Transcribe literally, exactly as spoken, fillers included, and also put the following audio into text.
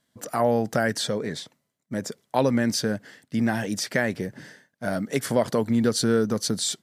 Het altijd zo is. Met alle mensen die naar iets kijken. Um, ik verwacht ook niet dat ze, dat ze het